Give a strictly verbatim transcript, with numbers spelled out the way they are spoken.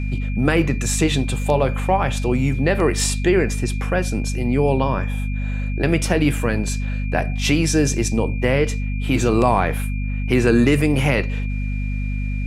made a decision to follow Christ, or you've never experienced His presence in your life, let me tell you, friends, that Jesus is not dead, He's alive. He's a living head.